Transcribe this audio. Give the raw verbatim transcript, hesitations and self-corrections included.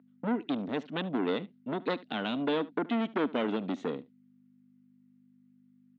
মোৰ ইনভেষ্টমেণ্টবোৰে মোক এক আৰামদায়ক অতিৰিক্ত উপাৰ্জন দিছে